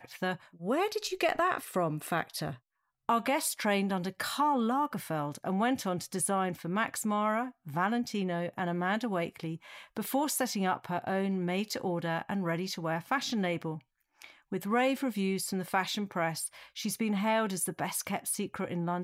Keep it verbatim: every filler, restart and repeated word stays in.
The "Where did you get that from?" factor. Our guest trained under Karl Lagerfeld and went on to design for Max Mara, Valentino and Amanda Wakeley before setting up her own made-to-order and ready-to-wear fashion label. With rave reviews from the fashion press, she's been hailed as the best-kept secret in London